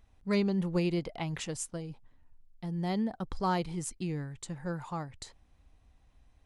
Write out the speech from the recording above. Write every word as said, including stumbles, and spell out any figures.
Raymond waited anxiously, and then applied his ear to her heart.